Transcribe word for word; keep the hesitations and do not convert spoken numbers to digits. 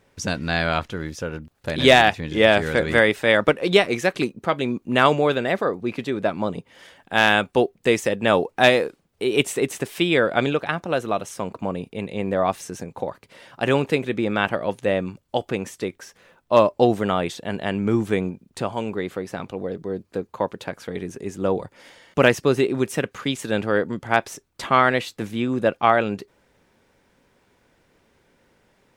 percent now after we've started paying yeah yeah f- very fair, but uh, yeah exactly, probably now more than ever we could do with that money, uh, but they said no. uh, it's it's the fear. I mean, look, Apple has a lot of sunk money in, in their offices in Cork. I don't think it'd be a matter of them upping sticks uh, overnight and, and moving to Hungary, for example, where, where the corporate tax rate is, is lower, but I suppose it, it would set a precedent or perhaps tarnish the view that Ireland